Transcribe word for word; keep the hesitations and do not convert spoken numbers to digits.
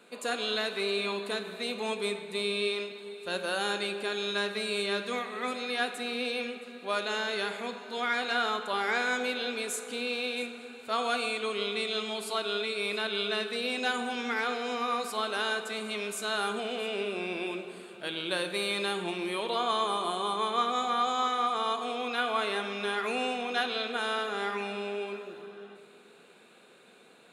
الذي يكذب بالدين فذلك الذي يدع اليتيم ولا يحض على طعام المسكين فويل للمصلين الذين هم عن صلاتهم ساهون الذين هم يراءون ويمنعون الماعون